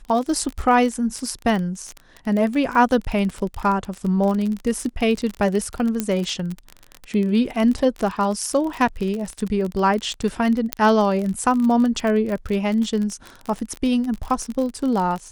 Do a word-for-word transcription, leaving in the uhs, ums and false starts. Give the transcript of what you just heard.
All the surprise and suspense, and every other painful part of the morning dissipated by this conversation. She re-entered the house so happy as to be obliged to find an alloy in some momentary apprehensions of its being impossible to last.